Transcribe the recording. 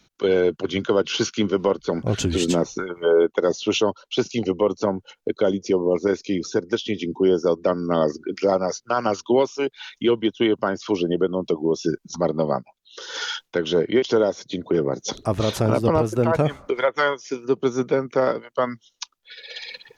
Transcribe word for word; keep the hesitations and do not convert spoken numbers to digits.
podziękować wszystkim wyborcom, Oczywiście. którzy nas teraz słyszą. Wszystkim wyborcom Koalicji Obywatelskiej serdecznie dziękuję za oddane na nas, dla nas, na nas głosy i obiecuję Państwu, że nie będą to głosy zmarnowane. Także jeszcze raz dziękuję bardzo. A wracając A do prezydenta? Pytanie, wracając do prezydenta, wie pan,